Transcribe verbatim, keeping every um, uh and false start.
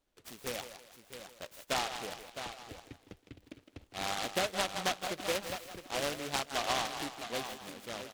This is here. Let's start here. Uh, I don't have much of this. I only have like, ah, oh, keep it wasting it as well.